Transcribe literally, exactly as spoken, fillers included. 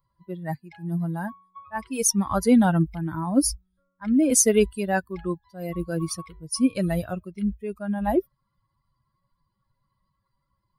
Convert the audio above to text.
फेरि राखिदिनु होला ताकि यसमा अझै नरमपना आओस्। हामीले यसरी केराको डोप तयारी गरिसकेपछि यसलाई अर्को दिन प्रयोग गर्न लाइभ